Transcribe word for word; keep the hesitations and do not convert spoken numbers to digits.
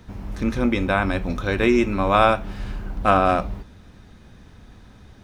ขึ้นเครื่องบินได้ไหมผมเคยได้ยินมาว่า